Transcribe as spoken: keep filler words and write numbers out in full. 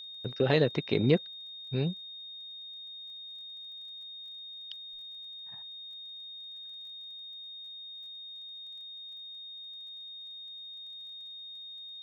tôi thấy là tiết kiệm nhất. Ừ.